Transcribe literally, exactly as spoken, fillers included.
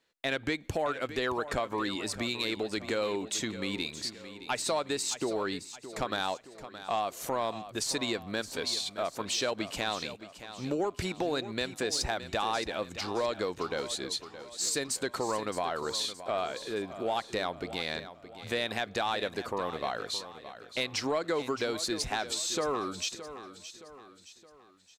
And a big part of their recovery is being able to go to meetings. I saw this story come out uh, from the city of Memphis, uh, from Shelby County. More people in Memphis have died of drug overdoses since the coronavirus uh, lockdown began than have died of the coronavirus. And drug overdoses have surged